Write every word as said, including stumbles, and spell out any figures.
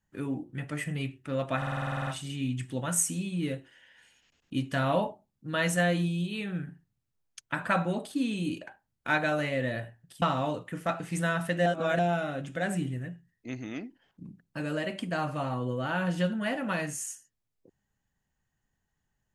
eu me apaixonei pela parte de diplomacia e tal, mas aí acabou que a galera que dá aula, que eu, fa- eu fiz na Federal agora de Brasília, né? Uhum. A galera que dava aula lá já não era mais